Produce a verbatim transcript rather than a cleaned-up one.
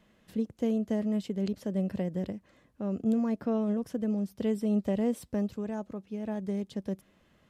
conflicte interne și de lipsă de încredere. Numai că în loc să demonstreze interes pentru reapropierea de cetățeni